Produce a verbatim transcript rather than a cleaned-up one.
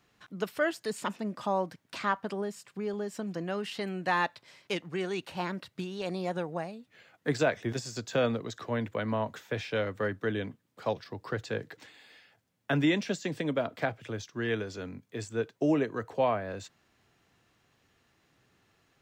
The first is something called capitalist realism, the notion that it really can't be any other way. Exactly. This is a term that was coined by Mark Fisher, a very brilliant cultural critic. And the interesting thing about capitalist realism is that all it requires